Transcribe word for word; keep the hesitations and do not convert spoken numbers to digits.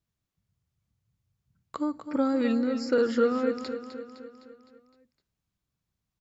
как правильно сажать